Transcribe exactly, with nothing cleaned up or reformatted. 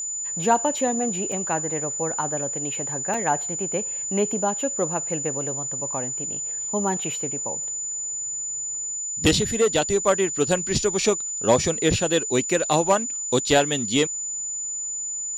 JaPa chairman G M কাদেরের ওপর আদালতের নিষেধাজ্ঞা রাজনীতিতে নেতিবাচক প্রভাব ফেলবে বলে মন্তব্য করেন তিনি। হুমায়ুন চিশতির রিপোর্ট। দেশে ফিরে জাতীয় পার্টির প্রধান পৃষ্ঠপোষক রওশন এরশাদের ঐক্যের আহ্বান ও চেয়ারম্যান জি এম